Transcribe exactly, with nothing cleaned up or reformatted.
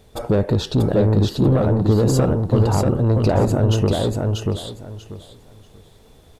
Kraftwerke stehen eigentlich immer an Gewässern und haben einen Gleisanschluss.